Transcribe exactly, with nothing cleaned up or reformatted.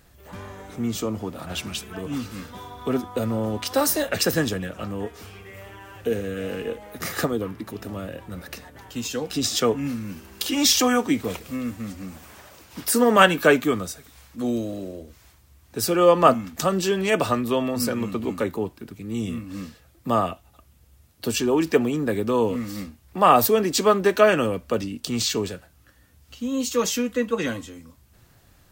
不眠症の方で話しましたけど、うんうん、俺あの北千北千住はねあの、えー、亀戸の一個手前なんだっけ錦糸町錦糸町、うんうん、錦糸町よく行くわけ、うんうんうん、いつの間にか行くようになってたわけ。おでそれはまあ、うん、単純に言えば半蔵門線乗ってどっか行こうっていう時に、うんうんうん、まあ途中で降りてもいいんだけど、うんうん、まあそこで一番でかいのはやっぱり錦糸町じゃない。錦糸町は終点ってわけじゃないんですよ今。